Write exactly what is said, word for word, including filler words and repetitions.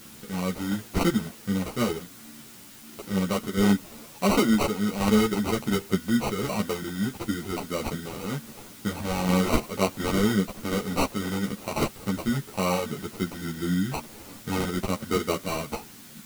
city in Australia. Uh, Doctor Eric also is an honored executive producer, I believe, to this documentary. It has a documentary that's streaming across the country called The City of Leaves, and it's on w w w dot